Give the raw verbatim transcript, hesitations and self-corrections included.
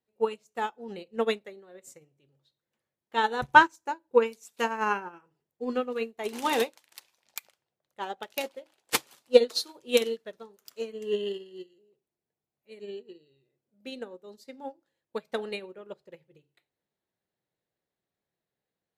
cuesta un, noventa y nueve céntimos. Cada pasta cuesta uno noventa y nueve cada paquete y el y el perdón el, el vino Don Simón cuesta un euro los tres bricks.